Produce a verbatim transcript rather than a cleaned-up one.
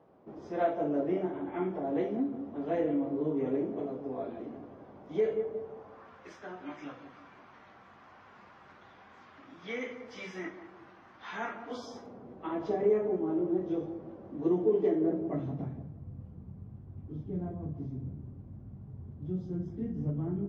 Siratal ladzina an'amta alaihim ghairil maghdubi alaihim वलद्दालिन। ये इसका मतलब है। ये चीजें हर उस आचार्य को मालूम है जो गुरुकुल के अंदर पढ़ाता है, उसके अलावा और किसी को। जो संस्कृत जबान